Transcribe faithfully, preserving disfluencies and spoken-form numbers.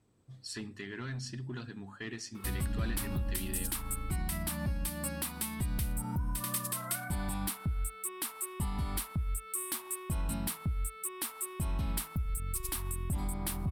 Se integró en círculos de mujeres intelectuales de Montevideo.